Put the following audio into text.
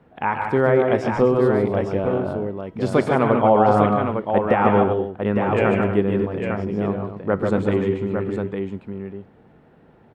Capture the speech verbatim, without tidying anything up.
actor, I, I suppose, or like, uh, or like just like kind of an all-around, kind of like all I dabble in like trying to get in, like trying to, you know, represent the Asian, represent the Asian community.